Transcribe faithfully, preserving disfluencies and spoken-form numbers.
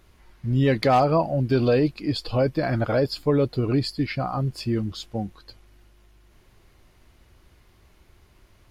Niagara-on-the-Lake ist heute ein reizvoller touristischer Anziehungspunkt.